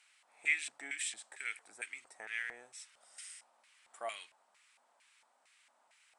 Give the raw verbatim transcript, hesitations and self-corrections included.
His goose is cooked. Does that mean ten areas? Probably.